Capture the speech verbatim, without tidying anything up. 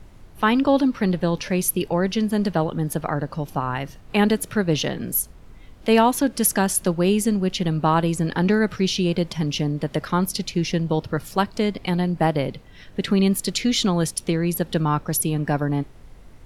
Feingold and Prindiville trace the origins and developments of Article five and its provisions. They also discuss the ways in which it embodies an underappreciated tension that the Constitution both reflected and embedded between institutionalist theories of democracy and governance